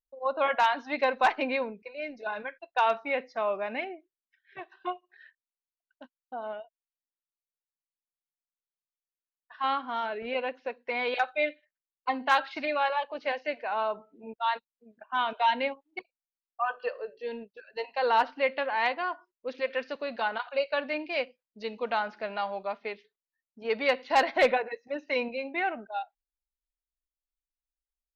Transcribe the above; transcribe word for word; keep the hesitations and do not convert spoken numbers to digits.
तो वो थोड़ा डांस भी कर पाएंगे, उनके लिए एंजॉयमेंट तो काफी अच्छा होगा नहीं? हाँ हाँ हाँ, ये रख सकते हैं, या फिर अंताक्षरी वाला कुछ ऐसे गा, गा, हाँ गाने होंगे। और जो, जिन जो, जिनका लास्ट लेटर आएगा, उस लेटर से कोई गाना प्ले कर देंगे, जिनको डांस करना होगा फिर। ये भी अच्छा रहेगा, जिसमें सिंगिंग भी और गा,